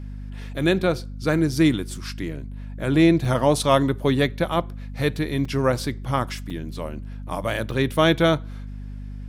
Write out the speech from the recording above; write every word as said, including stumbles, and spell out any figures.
Er nennt das, seine Seele zu stehlen. Er lehnt herausragende Projekte ab, hätte in Jurassic Park spielen sollen. Aber er dreht weiter.